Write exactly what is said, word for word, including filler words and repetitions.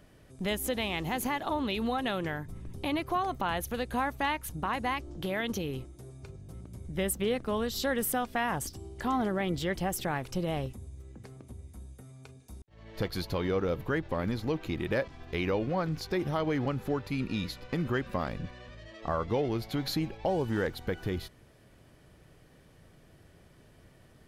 This sedan has had only one owner, and it qualifies for the Carfax buyback guarantee. This vehicle is sure to sell fast. Call and arrange your test drive today. Texas Toyota of Grapevine is located at eight oh one State Highway one fourteen East in Grapevine. Our goal is to exceed all of your expectations.